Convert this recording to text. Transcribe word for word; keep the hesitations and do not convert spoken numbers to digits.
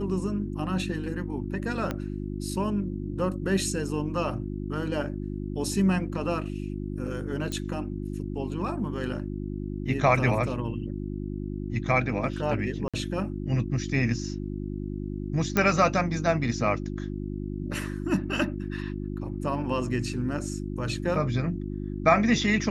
Yıldız'ın ana şeyleri bu. Pekala son dört beş sezonda böyle Osimhen kadar e, öne çıkan futbolcu var mı böyle? Icardi var. Olarak? Icardi var Icardi, tabii ki. Başka? Unutmuş değiliz. Muslera zaten bizden birisi artık. Kaptan vazgeçilmez. Başka? Tabii canım. Ben bir de şeyi çok